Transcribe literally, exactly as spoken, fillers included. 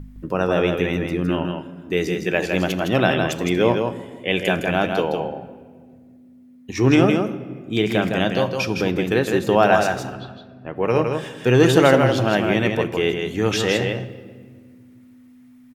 temporada veinte veintiuno desde de la esgrima española. Hemos tenido el campeonato junior y el campeonato sub veintitrés de todas las salas, ¿de acuerdo? Pero de eso lo haremos la semana que viene porque yo sé